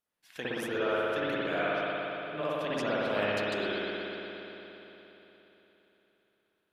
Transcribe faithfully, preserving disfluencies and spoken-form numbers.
things that I think about, not things I plan to do.